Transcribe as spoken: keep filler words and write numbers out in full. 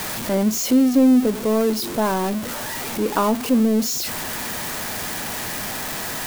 and seizing the boy's bag, the alchemist